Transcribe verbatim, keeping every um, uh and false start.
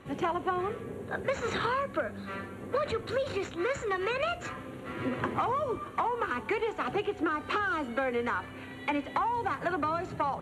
The telephone? Uh, Missus Harper, won't you please just listen a minute? Oh, oh my goodness, I think it's my pie's burning up. And it's all that little boy's fault.